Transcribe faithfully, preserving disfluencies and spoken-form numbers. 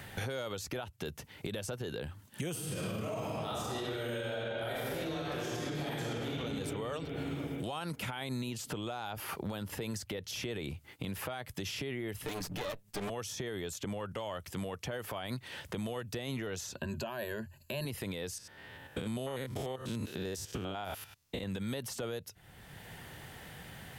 höverskrattet i dessa tider. Just det. Han skriver, I feel like there's two kinds of people in this world. One kind needs to laugh when things get shitty. In fact, the shittier things get, the more serious, the more dark, the more terrifying, the more dangerous and dire anything is, the more important it is to laugh. In the midst of it,